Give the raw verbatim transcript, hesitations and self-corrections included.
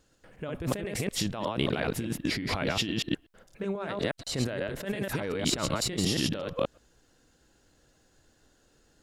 让 Bitfinex 知道你来自区块链。另外，现在 Bitfinex 还有一项现实的